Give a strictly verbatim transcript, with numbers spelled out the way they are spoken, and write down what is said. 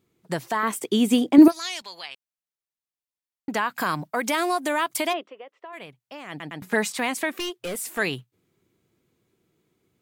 The fast, easy, and reliable way. Dot com or download their app today to get started. And first transfer fee is free.